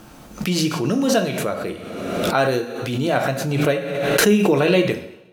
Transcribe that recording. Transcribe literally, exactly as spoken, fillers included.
बिजिखौनो मोजाङै थुवाखै आरो बिनि आखान्थिनिफ्राय थै गलायलायदों।